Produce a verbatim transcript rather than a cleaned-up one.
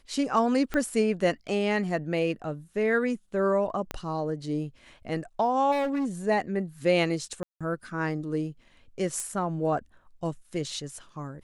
She only perceived that Anne had made a very thorough apology, and all resentment vanished from her kindly, if somewhat officious heart.